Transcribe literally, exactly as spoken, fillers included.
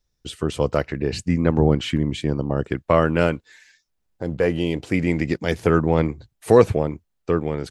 First of all, Doctor Dish, the number one shooting machine on the market, bar none. I'm begging and pleading to get my third one, fourth one. Third one is